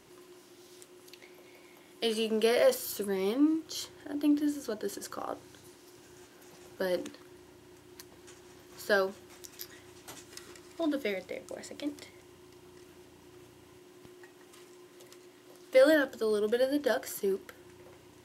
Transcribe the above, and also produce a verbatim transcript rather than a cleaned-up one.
is you can get a syringe. I think this is what this is called. But, so, hold the ferret there for a second. Fill it up with a little bit of the duck soup.